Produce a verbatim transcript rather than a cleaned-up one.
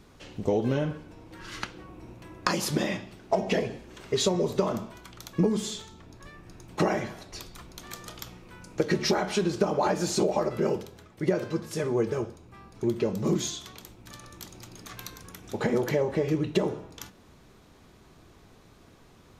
Goldman? Iceman. Okay, it's almost done. Moose. Craft. The contraption is done. Why is this so hard to build? We got to put this everywhere though. Here we go, Moose. Okay, okay, okay, here we go.